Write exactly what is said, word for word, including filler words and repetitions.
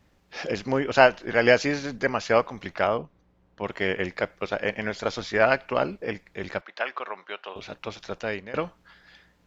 Es muy, o sea, en realidad sí es demasiado complicado porque el, cap- o sea, en en nuestra sociedad actual el, el capital corrompió todo, o sea, todo se trata de dinero